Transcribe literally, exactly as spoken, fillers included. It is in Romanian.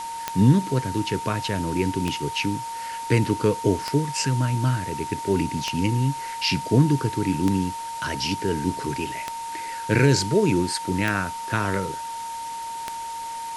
nu pot aduce pacea în Orientul Mijlociu, pentru că o forță mai mare decât politicienii și conducătorii lumii agită lucrurile. Războiul, spunea Karl